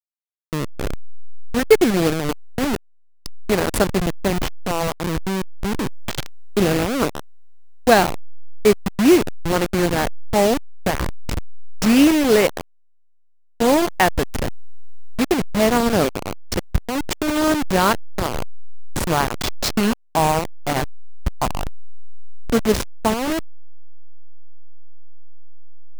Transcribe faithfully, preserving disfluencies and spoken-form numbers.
you know, something that's going to fall on you, you know, well, if you want to hear that whole fact, relive full episode, you can head on over to patreon.com slash TRF pod. For this far